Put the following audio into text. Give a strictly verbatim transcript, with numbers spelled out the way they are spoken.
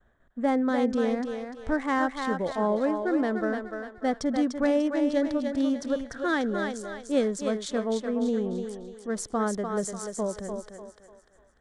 Then, my dear, perhaps you will always remember that to do brave and gentle deeds with kindness is what chivalry means, responded Missus Fulton.